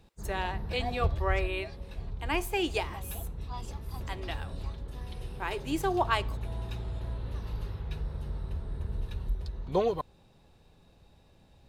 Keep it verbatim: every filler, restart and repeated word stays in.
in your brain, and I say yes and no, right? These are what I call 너무